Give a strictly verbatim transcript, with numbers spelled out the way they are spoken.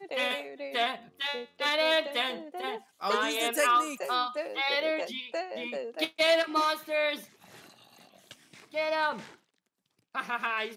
I'll use the technique. Of energy. Get him, monsters. Get him. Ha ha ha.